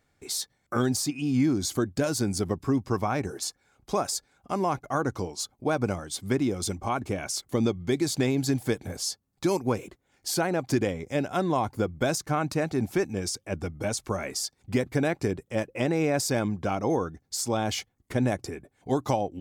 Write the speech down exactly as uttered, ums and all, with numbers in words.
Earn C E Us for dozens of approved providers. Plus, unlock articles, webinars, videos, and podcasts from the biggest names in fitness. Don't wait. Sign up today and unlock the best content in fitness at the best price. Get connected at nasm.org slash connected or call